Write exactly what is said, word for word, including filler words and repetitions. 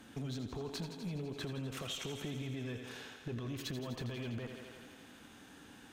It was important, you know, to win the first trophy. It gave you the, the belief to go on to bigger and better.